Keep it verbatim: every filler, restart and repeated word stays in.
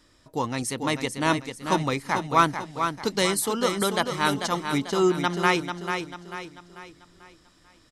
của ngành dệt may Việt Nam không mấy khả quan. Thực tế, số lượng đơn đặt hàng trong quý tư năm nay